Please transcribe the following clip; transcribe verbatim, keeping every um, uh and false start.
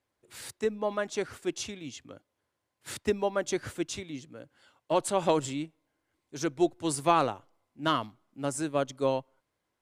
w tym momencie chwyciliśmy, w tym momencie chwyciliśmy, o co chodzi, że Bóg pozwala nam nazywać Go